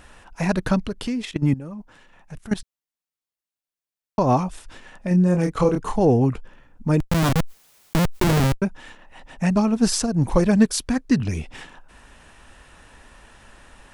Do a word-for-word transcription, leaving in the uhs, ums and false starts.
I had a complication, you know. At first, off, and then I caught a cold. My and all of a sudden, quite unexpectedly,